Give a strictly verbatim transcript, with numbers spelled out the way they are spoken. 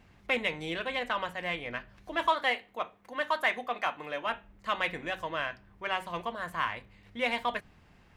เป็นอย่างนี้แล้วก็ยังจะเอามาแสดงอย่างนะกูไม่เข้าใจแบบกูไม่เข้าใจผู้กำกับมึงเลยว่าทำไมถึงเลือกเขามาเวลาซ้อมก็มาสายเรียกให้เข้าไป